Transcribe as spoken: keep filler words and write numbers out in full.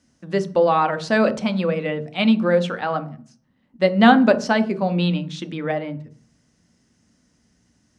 this blot are so attenuated of any grosser elements that none but psychical meanings should be read into.